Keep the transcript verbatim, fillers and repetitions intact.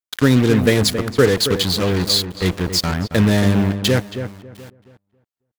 screened in advance for critics, which is always a good sign. And then Jeff